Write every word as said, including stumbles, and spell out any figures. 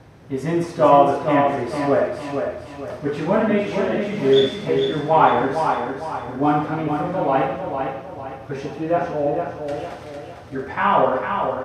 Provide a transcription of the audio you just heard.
is install the pantry switch. What you want to make sure that you do is take your wires, the one coming from the light, push it through that hole, your power,